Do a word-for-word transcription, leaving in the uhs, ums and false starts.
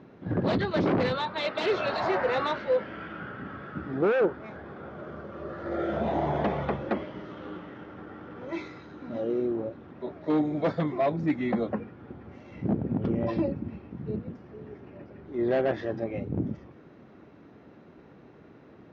Wajen ba shi da ma kai bari shi da shi da ma fo. Wo. Aiwa. Ko babu sike ko. Yeah. Izaga shata kai.